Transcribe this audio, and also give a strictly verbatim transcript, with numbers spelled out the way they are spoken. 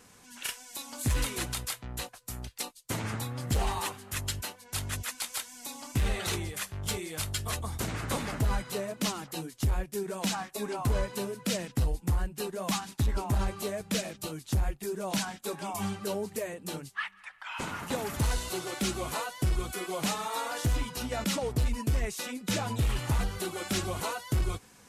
말들 잘 들어 우리 되는 대로 만들어 지금 나의 랩을 잘 들어 여기 이 노래는 Yo 핫 뜨거 뜨거 핫 뜨거 뜨거 핫 쉬지 않고 뛰는 내 심장이 핫 뜨거 뜨거 핫 뜨거